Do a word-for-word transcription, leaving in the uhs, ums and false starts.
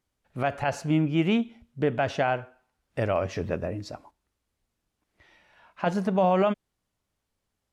و تصمیم گیری به بشر ارائه شده در این زمان. حضرت بهاءالله